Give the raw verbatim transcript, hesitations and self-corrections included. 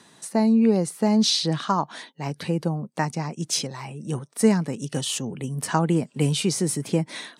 三月三十号来推动大家一起来有这样的一个属灵操练，连续四十天，